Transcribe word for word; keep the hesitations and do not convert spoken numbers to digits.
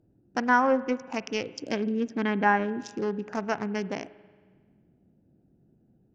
But now with this package, at least when I die, she will be covered under that.